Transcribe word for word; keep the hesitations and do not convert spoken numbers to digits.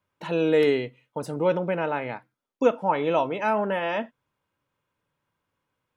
ทะเลของชำร่วยต้องเป็นอะไรอ่ะเปลือกหอยเหรอไม่เอานะ